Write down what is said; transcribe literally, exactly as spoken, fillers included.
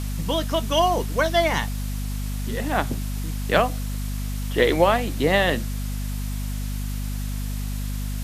Bullet Club Gold, where are they at? Yeah. Yep. Jay White, yeah.